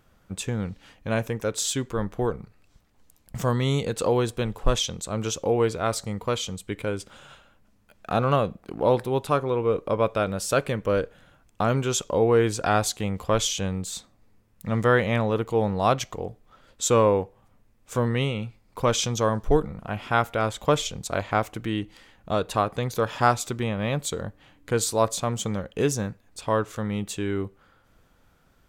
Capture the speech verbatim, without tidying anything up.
tune. And I think that's super important. For me, it's always been questions. I'm just always asking questions because I don't know. Well, we'll talk a little bit about that in a second, but I'm just always asking questions. I'm very analytical and logical. So for me, questions are important. I have to ask questions. I have to be uh, taught things. There has to be an answer, because lots of times when there isn't, it's hard for me to